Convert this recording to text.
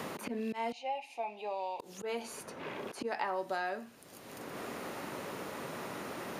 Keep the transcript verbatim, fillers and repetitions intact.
to measure from your wrist to your elbow.